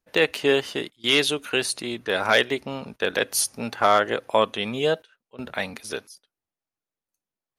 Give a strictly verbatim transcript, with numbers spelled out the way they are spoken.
der Kirche Jesu Christi der Heiligen der letzten Tage ordiniert und eingesetzt.